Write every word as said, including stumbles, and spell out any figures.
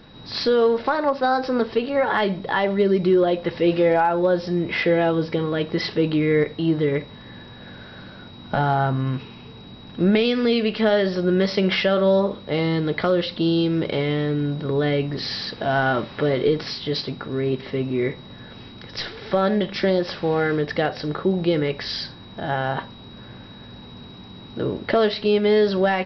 So, final thoughts on the figure. I, I really do like the figure. I wasn't sure I was going to like this figure either. Um, mainly because of the missing shuttle and the color scheme and the legs. Uh, but it's just a great figure. It's fun to transform. It's got some cool gimmicks. Uh, the color scheme is wacky.